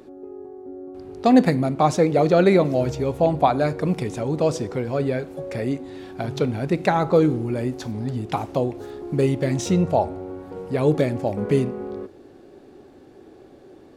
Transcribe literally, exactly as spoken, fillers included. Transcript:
當啲平民百姓有咗呢個外召嘅方法咧，咁其實好多時佢哋可以喺屋企誒進行一啲家居護理，從而達到未病先防、有病防變。